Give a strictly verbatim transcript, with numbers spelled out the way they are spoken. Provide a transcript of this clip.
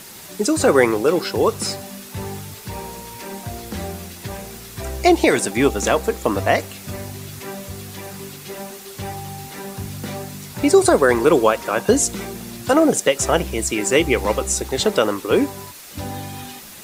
He's also wearing little shorts. And here is a view of his outfit from the back. He's also wearing little white diapers, and on his backside he has the Xavier Roberts signature done in blue.